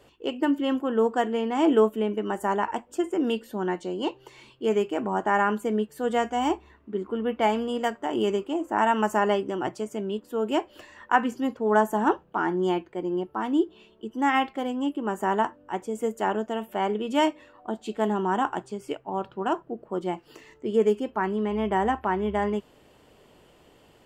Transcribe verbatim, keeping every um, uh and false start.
एकदम फ्लेम को लो कर लेना है। लो फ्लेम पे मसाला अच्छे से मिक्स होना चाहिए। ये देखिए बहुत आराम से मिक्स हो जाता है, बिल्कुल भी टाइम नहीं लगता। ये देखिए सारा मसाला एकदम अच्छे से मिक्स हो गया। अब इसमें थोड़ा सा हम पानी ऐड करेंगे। पानी इतना ऐड करेंगे कि मसाला अच्छे से चारों तरफ फैल भी जाए और चिकन हमारा अच्छे से और थोड़ा कुक हो जाए। तो ये देखिए पानी मैंने डाला। पानी डालने